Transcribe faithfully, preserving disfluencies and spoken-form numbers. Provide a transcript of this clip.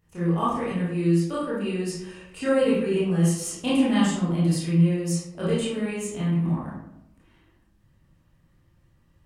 Through author interviews, book reviews, curated reading lists, international industry news, obituaries, and more.